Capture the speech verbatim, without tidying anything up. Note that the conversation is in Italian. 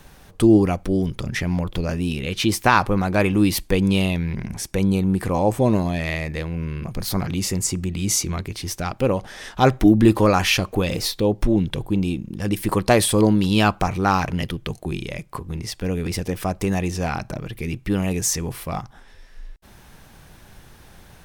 appunto, non c'è molto da dire, e ci sta. Poi magari lui spegne, spegne il microfono ed è una persona lì sensibilissima, che ci sta, però al pubblico lascia questo, punto. Quindi la difficoltà è solo mia a parlarne, tutto qui, ecco. Quindi spero che vi siate fatti una risata, perché di più non è che si può fare.